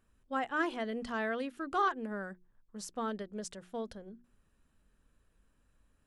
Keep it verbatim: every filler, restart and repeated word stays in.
"Why, I had entirely forgotten her," responded Mister Fulton.